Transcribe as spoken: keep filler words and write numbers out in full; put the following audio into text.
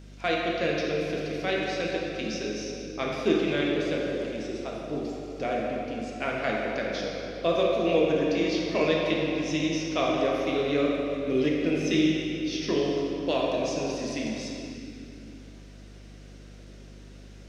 High potential in fifty-five percent of the cases, and thirty-nine percent of the cases have both diabetes and hypertension. Other comorbidities, chronic kidney disease, cardiac failure, malignancy, stroke, Parkinson's disease.